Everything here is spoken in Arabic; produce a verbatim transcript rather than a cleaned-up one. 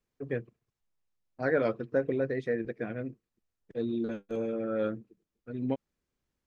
كده حاجة لو أكلتها كلها تعيش عادي، لكن عشان ال- آه،